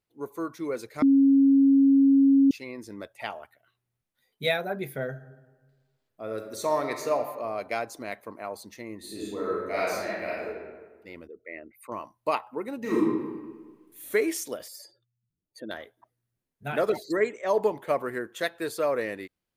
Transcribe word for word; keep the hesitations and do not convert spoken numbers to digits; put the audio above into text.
referred to as a Chains and Metallica. Yeah, that'd be fair. Uh, the song itself, uh, Godsmack from Alice in Chains, is where Godsmack got the name of their band from. But we're going to do Faceless tonight. Nice. Another great album cover here. Check this out, Andy.